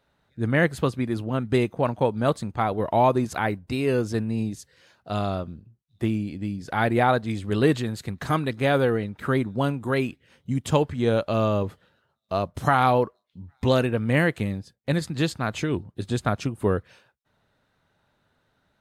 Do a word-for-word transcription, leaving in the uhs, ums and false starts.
The America's supposed to be this one big quote unquote melting pot where all these ideas and these um, the these ideologies, religions can come together and create one great utopia of uh, proud blooded Americans. And it's just not true. It's just not true for